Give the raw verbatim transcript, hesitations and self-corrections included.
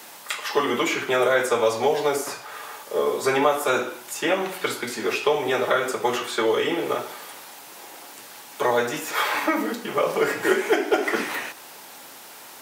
В школе ведущих мне нравится возможность заниматься тем в перспективе, что мне нравится больше всего, а именно проводить